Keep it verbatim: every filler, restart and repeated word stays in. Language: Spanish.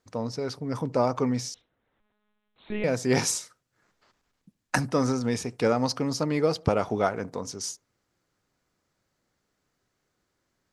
Entonces me juntaba con mis... Sí, así es. Entonces me dice, quedamos con unos amigos para jugar. Entonces